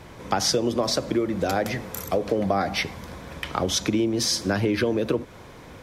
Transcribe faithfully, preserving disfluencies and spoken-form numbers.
Passamos nossa prioridade ao combate aos crimes na região metropolitana.